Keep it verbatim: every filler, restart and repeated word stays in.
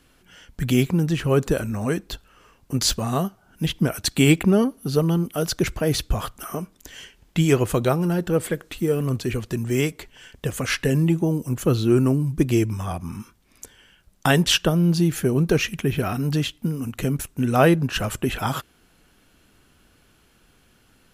begegnen sich heute erneut, und zwar nicht mehr als Gegner, sondern als Gesprächspartner, die ihre Vergangenheit reflektieren und sich auf den Weg der Verständigung und Versöhnung begeben haben. Einst standen sie für unterschiedliche Ansichten und kämpften leidenschaftlich hart